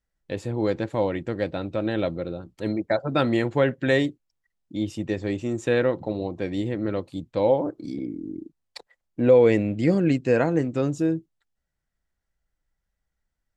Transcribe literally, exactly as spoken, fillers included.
ese juguete favorito que tanto anhelas, ¿verdad? En mi caso también fue el Play y si te soy sincero, como te dije, me lo quitó y lo vendió literal, entonces